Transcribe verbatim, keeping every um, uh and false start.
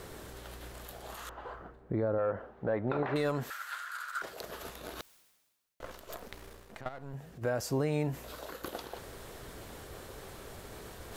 We got our magnesium, cotton, Vaseline,